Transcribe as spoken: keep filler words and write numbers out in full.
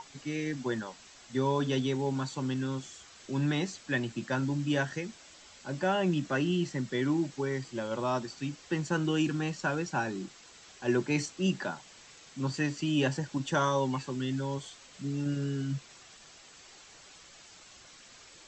Que bueno, yo ya llevo más o menos un mes planificando un viaje. Acá en mi país, en Perú, pues la verdad estoy pensando irme, ¿sabes? Al, a lo que es Ica. No sé si has escuchado más o menos. mm,